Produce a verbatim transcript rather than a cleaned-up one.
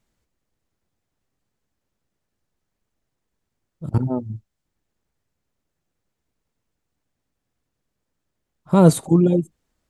हाँ हाँ, school life